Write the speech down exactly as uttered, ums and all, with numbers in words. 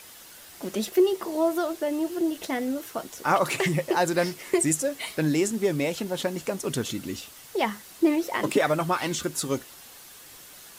Gut, ich bin die Große und bei mir wurden die Kleinen bevorzugt. Ah, okay. Also dann, siehst du, dann lesen wir Märchen wahrscheinlich ganz unterschiedlich. Ja, nehme ich an. Okay, aber nochmal einen Schritt zurück.